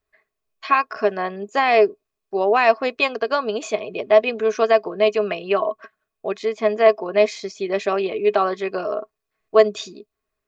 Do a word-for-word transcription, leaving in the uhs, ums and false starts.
它可能在国外会变得更明显一点，但并不是说在国内就没有。我之前在国内实习的时候也遇到了这个问题，